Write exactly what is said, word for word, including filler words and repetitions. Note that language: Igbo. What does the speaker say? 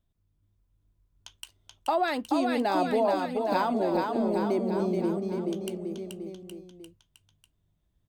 Ọnwa nke iri na abụọ ka a mụrụ ụmụnne m niile.